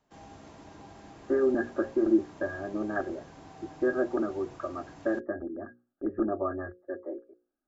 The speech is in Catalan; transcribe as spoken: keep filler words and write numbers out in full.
Ser un especialista en una àrea i ser reconegut com a expert en ella és una bona estratègia.